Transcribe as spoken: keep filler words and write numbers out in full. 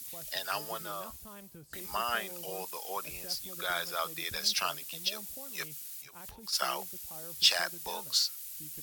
And I want to remind all the audience, you guys out there that's trying to get your, your, your books out, chat books,